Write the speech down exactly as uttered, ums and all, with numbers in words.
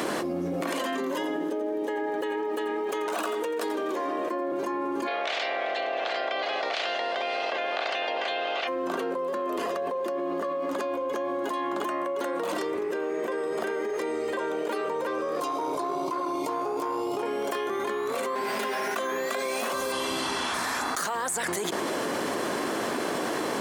Қазақ деген